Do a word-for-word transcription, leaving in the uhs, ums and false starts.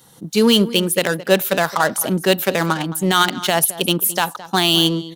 doing things that are good for their hearts and good for their minds, not just getting stuck playing